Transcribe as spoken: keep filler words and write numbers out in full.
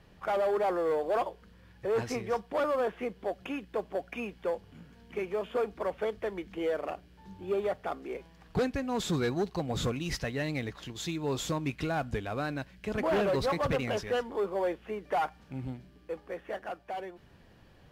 cada una lo logró. Es Así decir, es. yo puedo decir poquito, poquito, que yo soy profeta en mi tierra, y ellas también. Cuéntenos su debut como solista ya en el exclusivo Zombie Club de La Habana. ¿Qué recuerdos, bueno, qué experiencias? Yo cuando empecé muy jovencita, uh-huh. empecé a cantar en